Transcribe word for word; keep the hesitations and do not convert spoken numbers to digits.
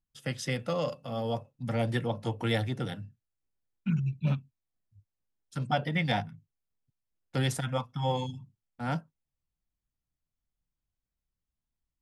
fiksi itu eh, wak- berlanjut waktu kuliah gitu kan. Sempat ini nggak tulisan waktu, hah?